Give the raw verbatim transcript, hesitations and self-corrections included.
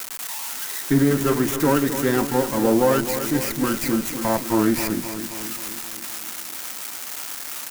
It is a restored example of a large fish merchant operation.